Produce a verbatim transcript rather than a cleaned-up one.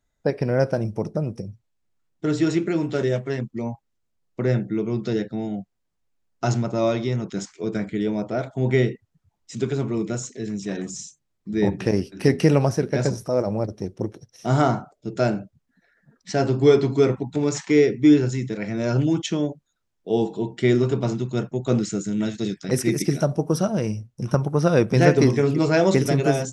sea, que no era tan importante. Pero si yo sí preguntaría, por ejemplo, por ejemplo, preguntaría como, ¿has matado a alguien o te, has- o te han querido matar? Como que siento que son preguntas esenciales de, Ok, de- ¿qué, del qué es lo más del cerca que has caso. estado de la muerte? Porque, Ajá, total. O sea, tu, cue- tu cuerpo, ¿cómo es que vives así? ¿Te regeneras mucho? ¿O, o qué es lo que pasa en tu cuerpo cuando estás en una situación tan es que, es que él crítica? tampoco sabe, él tampoco sabe. Piensa Exacto, que, porque no, no sabemos qué él tan siempre grave es,